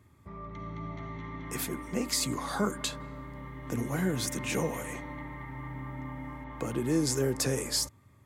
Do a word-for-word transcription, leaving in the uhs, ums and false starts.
If it makes you hurt, then where's the joy? But it is their taste.